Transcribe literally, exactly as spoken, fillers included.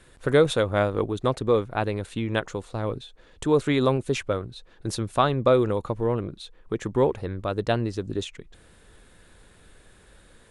Fragoso, however, was not above adding a few natural flowers, two or three long fish bones, and some fine bone or copper ornaments, which were brought him by the dandies of the district.